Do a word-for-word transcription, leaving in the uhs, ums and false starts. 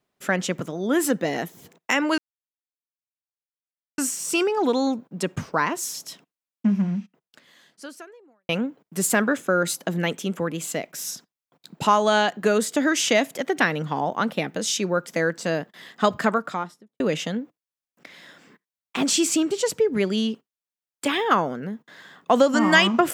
friendship with Elizabeth and was seeming a little depressed. Mm-hmm. So Sunday morning, December first of nineteen forty-six, Paula goes to her shift at the dining hall on campus. She worked there to help cover cost of tuition. And she seemed to just be really down. Although the Aww. night before,